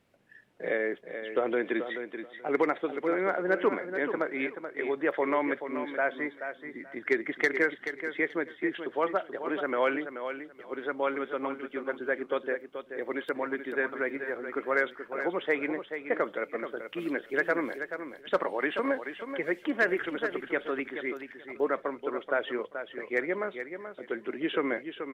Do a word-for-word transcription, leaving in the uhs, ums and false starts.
Ε, στο Άντωνι Τρίτσι. Αλλά λοιπόν αυτό το να αδυνατούμε. Εγώ διαφωνώ με την στάση της Κεντρικής Κέρκυρας σε σχέση με τη στήριξη του Φώστα. Διαφωνήσαμε όλοι. Διαφωνήσαμε όλοι με τον νόμο του κ. Χατζηδάκη τότε. Διαφωνήσαμε όλοι ότι δεν πρέπει να γίνει διαφορετικός φορέας. Όμως έγινε. Τι έκαμε τώρα πάνω στα εκεί γυμναστική. Δεν κάνουμε. Θα προχωρήσουμε και εκεί θα δείξουμε στην τοπική αυτοδιοίκηση. Μπορούμε να πάρουμε το εργοστάσιο στα χέρια μας, να το λειτουργήσουμε